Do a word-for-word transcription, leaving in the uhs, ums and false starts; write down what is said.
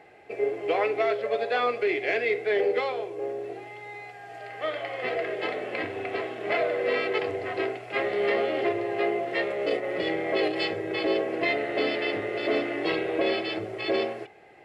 Dornboscher with a downbeat. Anything goes.